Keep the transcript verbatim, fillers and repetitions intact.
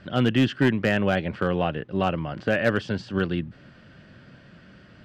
on the Deuce Gruden bandwagon for a lot of a lot of months, ever since really